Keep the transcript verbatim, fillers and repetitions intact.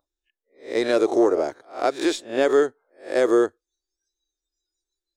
another quarterback. I've just never, ever